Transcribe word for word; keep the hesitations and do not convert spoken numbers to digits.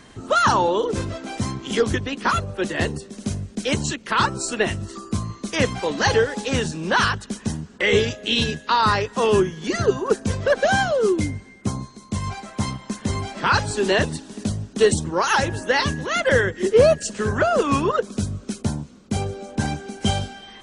Vowels? You can be confident. It's a consonant. If the letter is not A, E, I, O, U, consonant describes that letter. It's true.